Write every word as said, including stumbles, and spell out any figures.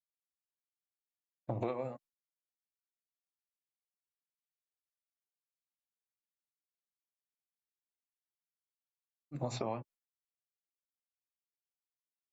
En vrai, ouais. Non, c'est vrai.